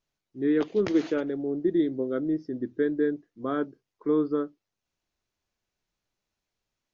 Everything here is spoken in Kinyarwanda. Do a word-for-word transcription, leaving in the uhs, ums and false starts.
Niyo yakunzwe cyane mu ndirimbo nka Miss Independent, Mad, Closer.